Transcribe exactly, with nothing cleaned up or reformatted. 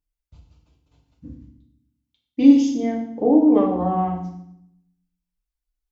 песня о ла ла